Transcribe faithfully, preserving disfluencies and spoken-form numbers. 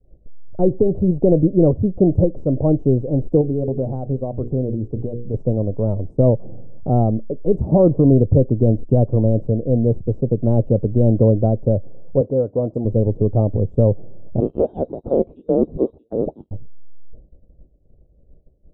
I think he's going to be, you know, he can take some punches and still be able to have his opportunities to get this thing on the ground. So um, it's hard for me to pick against Jack Hermansson in this specific matchup, again, going back to what Derek Brunson was able to accomplish. So uh,